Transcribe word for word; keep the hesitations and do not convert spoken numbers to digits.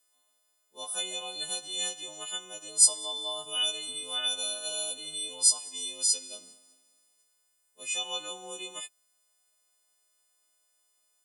وخير الهدي هدي محمد صلى الله عليه وعلى آله وصحبه وسلم وشر الأمور محدثاتها